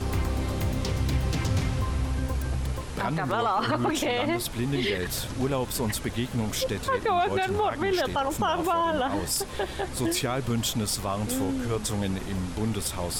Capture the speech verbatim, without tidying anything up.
โอเคLandesblindengeld Urlaubs- und Begegnungsstätte in Reutenhagen steht offenbar vor ihm aus. Sozialbündnis warnt vor Kürzungen im Bundeshaus